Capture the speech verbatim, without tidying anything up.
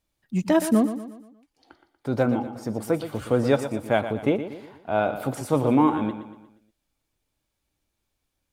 Du taf, non? Totalement. C'est pour ça qu'il faut choisir ce qu'on fait à côté. Il faut que ce soit vraiment un